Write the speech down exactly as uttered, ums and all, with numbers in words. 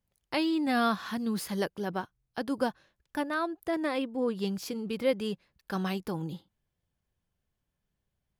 ꯑꯩꯅ ꯍꯅꯨꯁꯜꯂꯛꯂꯕ ꯑꯗꯨꯒ ꯀꯅꯥꯝꯇꯅ ꯑꯩꯕꯨ ꯌꯦꯡꯁꯤꯟꯕꯤꯗ꯭ꯔꯗꯤ ꯀꯃꯥꯏ ꯇꯧꯅꯤ?